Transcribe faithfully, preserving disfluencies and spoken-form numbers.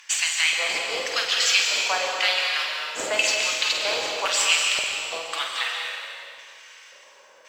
sesenta y dos mil cuatrocientos cuarenta y uno, seis punto seis por ciento. Contra.